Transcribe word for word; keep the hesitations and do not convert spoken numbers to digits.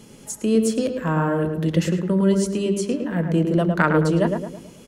দিয়েছি আর দুইটা শুকনো মরিচ দিয়েছি আর দিয়ে দিলাম কালো জিরা।